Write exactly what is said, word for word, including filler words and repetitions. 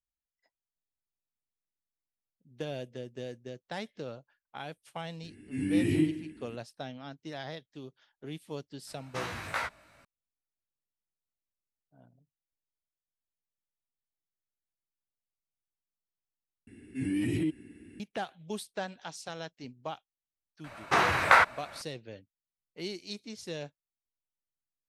the the the the title, I find it very difficult last time until I had to refer to somebody. Uh, Kitab Bustan As-Salatin bab tujuh, bab seven. It, it is a